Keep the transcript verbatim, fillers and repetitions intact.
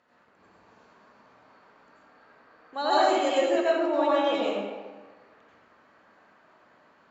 Молодец, вы поняли.